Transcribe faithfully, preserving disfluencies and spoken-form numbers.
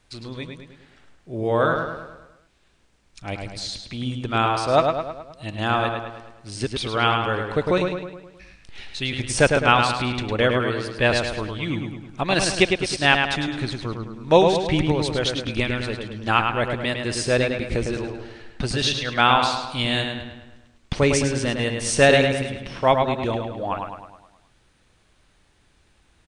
is moving, or I can speed the mouse up, and now it zips around very quickly. So you can set the mouse speed to whatever is best for you. I'm going to skip the snap to because for most people, especially beginners, I do not recommend this setting because it'll position your mouse in places and in settings that you probably don't want.